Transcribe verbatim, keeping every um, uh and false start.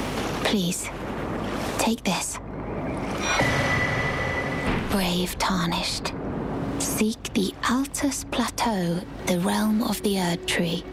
Please, take this. Brave Tarnished. Seek the Altus Plateau, the realm of the Erd Tree.